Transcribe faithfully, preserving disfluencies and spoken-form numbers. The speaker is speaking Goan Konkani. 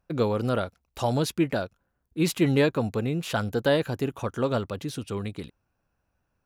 गव्हर्नराक, थॉमस पिटाक, ईस्ट इंडिया कंपनीन शांततायेखातीर खटलो घालपाची सुचोवणी केली.